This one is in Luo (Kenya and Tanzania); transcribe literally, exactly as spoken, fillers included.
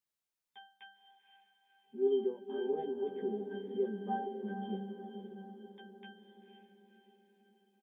Nido ang'wen mochung' achiel bang' machielo.